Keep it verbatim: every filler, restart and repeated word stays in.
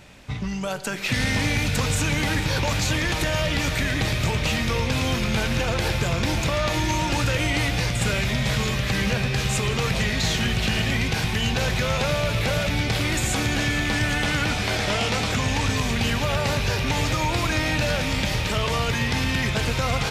また一つ落ちてゆく時のなんだ断頭台残酷なその儀式に皆が歓喜するあの頃には戻れない変わり果てた